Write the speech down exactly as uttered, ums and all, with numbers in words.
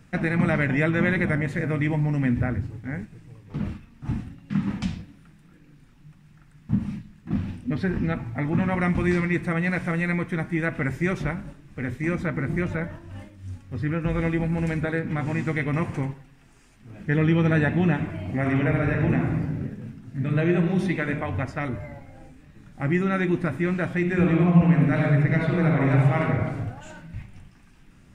Tenemos la Verdial de Vélez, que también es de olivos monumentales, ¿eh? No sé, no, algunos no habrán podido venir esta mañana. Esta mañana hemos hecho una actividad preciosa, preciosa, preciosa. Posible uno de los olivos monumentales más bonitos que conozco, que es el olivo de la Yacuna, la ribera de la Yacuna, donde ha habido música de Pau Casal. Ha habido una degustación de aceite de olivos monumentales, en este caso de la variedad Fargas.